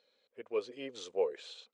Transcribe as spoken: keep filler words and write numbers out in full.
It was Eve's voice.